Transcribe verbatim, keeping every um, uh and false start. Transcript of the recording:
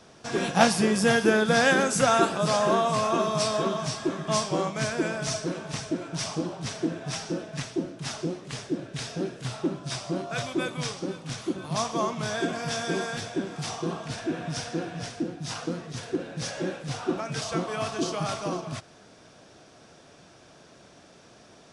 عزيزة دل زهراء أمامي بقو بقو أمامي من نشم بیاد الشهداء